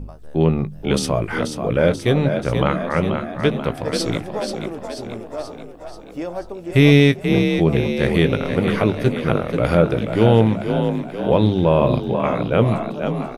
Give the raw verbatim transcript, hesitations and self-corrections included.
يكون لصالحك، ولكن تمعن بالتفاصيل. هيك نكون انتهينا من حلقتنا لهذا اليوم، والله أعلم.